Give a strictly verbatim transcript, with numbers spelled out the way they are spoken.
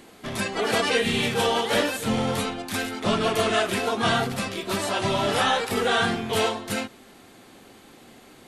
Pueblo querido del sur, con olor a rico mar y con sabor a Durango.